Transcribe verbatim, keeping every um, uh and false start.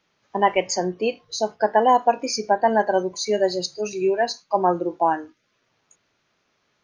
En aquest sentit, Softcatalà ha participat en la traducció de gestors lliures com el Drupal.